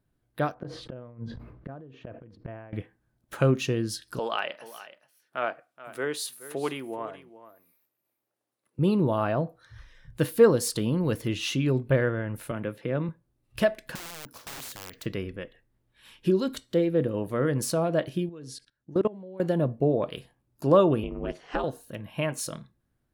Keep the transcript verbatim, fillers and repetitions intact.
got the stones, got his shepherd's bag, approaches Goliath. Goliath. All right, All right. Verse, Verse forty-one. forty-one. Meanwhile, the Philistine, with his shield-bearer in front of him, kept coming closer to David. He looked David over and saw that he was little more than a boy, glowing with health and handsome.